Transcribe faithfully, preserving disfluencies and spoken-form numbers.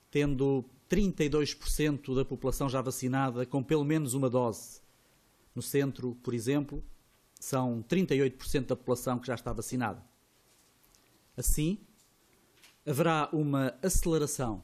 tendo trinta e dois por cento da população já vacinada com pelo menos uma dose. No centro, por exemplo, são trinta e oito por cento da população que já está vacinada. Assim, haverá uma aceleração